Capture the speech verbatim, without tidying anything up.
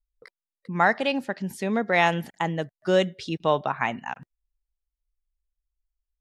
Marketing for Consumer Brands and the Good People Behind Them.